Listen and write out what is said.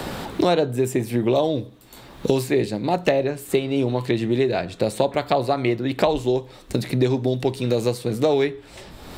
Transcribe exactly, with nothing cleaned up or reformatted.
Não era dezesseis vírgula um? Ou seja, matéria sem nenhuma credibilidade, tá? Só para causar medo, e causou, tanto que derrubou um pouquinho das ações da Oi.